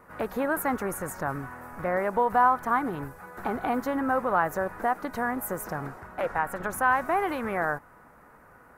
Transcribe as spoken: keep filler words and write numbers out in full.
a keyless entry system, variable valve timing, an engine immobilizer theft deterrent system, a passenger side vanity mirror,